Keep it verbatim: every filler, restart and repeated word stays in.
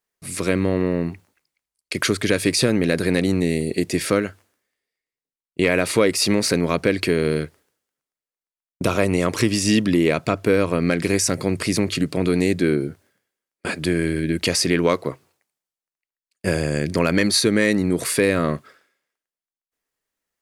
vraiment quelque chose que j'affectionne, mais l'adrénaline est, était folle. Et à la fois, avec Simon, ça nous rappelle que Darren est imprévisible et a pas peur, malgré cinq ans de prison qui lui pendonnaient, de, de, de casser les lois, quoi. Euh, dans la même semaine, il nous refait un,